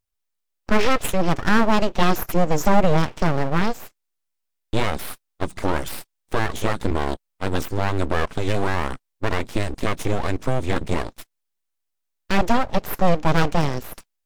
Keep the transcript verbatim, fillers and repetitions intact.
Perhaps you have already guessed who the Zodiac Killer was? Yes, of course. Fat Giacomo, I was wrong about who you are, but I can't catch you and prove your guilt. I don't exclude that I guessed.